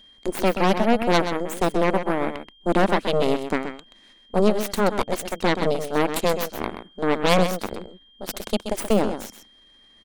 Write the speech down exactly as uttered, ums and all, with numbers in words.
Instead, Gregory Graham said not a word, whatever he may have thought, when he was told that Mister Daubony's Lord Chancellor, Lord Ramsden, was to keep the seals.